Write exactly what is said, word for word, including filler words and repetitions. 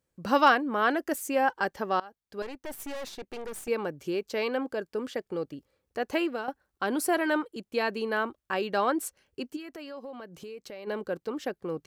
भवान् मानकस्य अथवा त्वरितस्य शिपिङ्गस्य मध्ये चयनं कर्तुं शक्नोति, तथैव अनुसरणम् इत्यादीनां ऐड ऑन्स् इत्येतयोः मध्ये चयनं कर्तुं शक्नोति।